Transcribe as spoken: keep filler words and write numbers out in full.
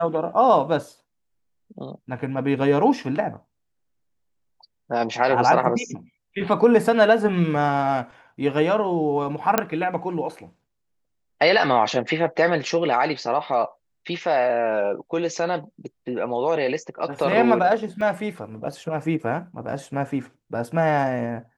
أقدر- اه بس. مم. لكن ما بيغيروش في اللعبه. أنا مش عارف على عكس بصراحة بس. فيفا. فيفا كل سنه لازم آه، يغيروا محرك اللعبه كله اصلا. اي لا، ما هو عشان فيفا بتعمل شغل عالي بصراحة. فيفا كل سنة بتبقى موضوع رياليستيك بس اكتر هي ما و... بقاش اسمها فيفا، ما بقاش اسمها فيفا، ها ما بقاش اسمها فيفا، بقى اسمها